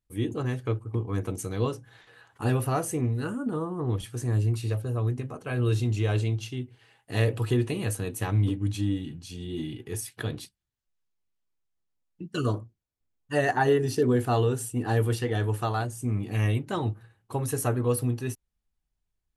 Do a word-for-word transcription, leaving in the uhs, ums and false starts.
Vitor, né? Fica comentando esse negócio. Aí eu vou falar assim, ah, não, tipo assim, a gente já fez há muito tempo atrás, hoje em dia a gente. É, porque ele tem essa, né, de ser amigo de, de esse Kant. Então, é, aí ele chegou e falou assim, aí eu vou chegar e vou falar assim, é, então, como você sabe, eu gosto muito desse.